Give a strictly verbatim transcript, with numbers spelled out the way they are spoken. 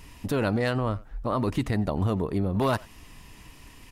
做人要安怎？讲啊，无去天堂好无？伊嘛无啊。